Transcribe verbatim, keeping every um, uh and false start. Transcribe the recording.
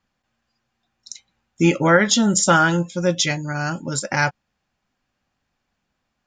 The origin song for the genre was Apple